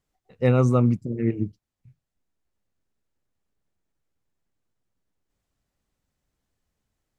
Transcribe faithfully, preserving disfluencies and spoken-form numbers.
En azından bitirebildik.